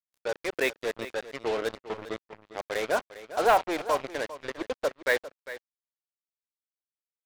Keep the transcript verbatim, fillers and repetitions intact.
करके break journey करके door पड़ेगा। अगर आपको इन्फॉर्मेशन अच्छी लगी तो सब्सक्राइब